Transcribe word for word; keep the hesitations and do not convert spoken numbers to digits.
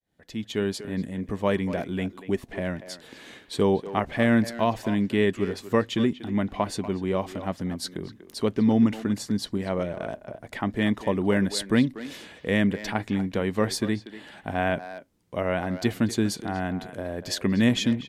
our teachers in, in providing that link with parents. So our parents often engage with us virtually, and when possible we often have them in school. So at the moment, for instance, we have a, a campaign called Awareness Spring aimed at tackling diversity uh, or, and differences and uh, discrimination